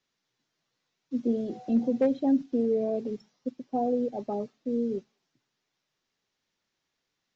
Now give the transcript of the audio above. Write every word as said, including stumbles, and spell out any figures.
The incubation period is typically about two weeks.